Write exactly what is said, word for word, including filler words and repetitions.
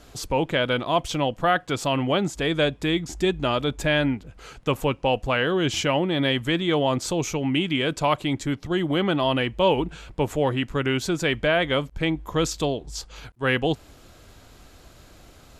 spoke at an optional practice on Wednesday that Diggs did not attend. The football player is shown in a video on social media talking to three women on a boat before he produces a bag of pink crystals. Vrabel